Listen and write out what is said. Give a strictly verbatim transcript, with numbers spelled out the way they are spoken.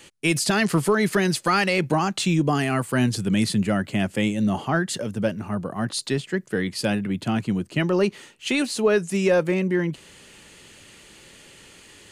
It's time for Furry Friends Friday, brought to you by our friends at the Mason Jar Cafe in the heart of the Benton Harbor Arts District. Very excited to be talking with Kimberly. She's with the uh, Van Buren